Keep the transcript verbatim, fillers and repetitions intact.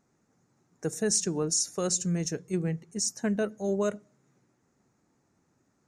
The festival's first major event is Thunder Over!